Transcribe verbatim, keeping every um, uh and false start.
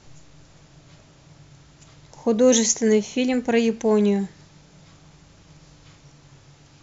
художественный фильм про японию